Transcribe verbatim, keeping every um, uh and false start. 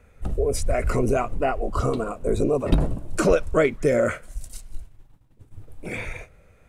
Once that comes out, that will come out. There's another clip right there.